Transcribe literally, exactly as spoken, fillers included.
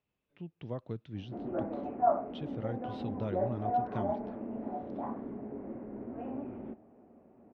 това, което виждате тук, че Ферарито се ударило на едната от камерите.